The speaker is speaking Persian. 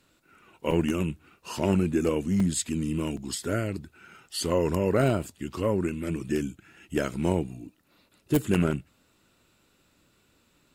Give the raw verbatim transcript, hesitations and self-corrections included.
آریان خان دلاویز که نیما گسترد، سالها رفت که کار من و دل یغما بود. طفل من